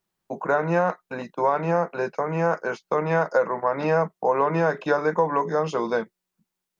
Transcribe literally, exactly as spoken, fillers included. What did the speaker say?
Ukraina, Lituania, Letonia, Estonia, Errumania, Polonia ekialdeko blokean zeuden.